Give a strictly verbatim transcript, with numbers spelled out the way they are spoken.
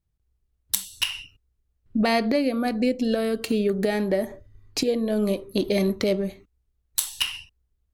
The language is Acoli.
Bar ndege madit loyo ki Uganda tye nonge i Entebbe.